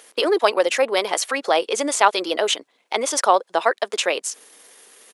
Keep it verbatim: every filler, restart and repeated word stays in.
The only point where the trade wind has free play is in the South Indian Ocean, and this is called the heart of the trades.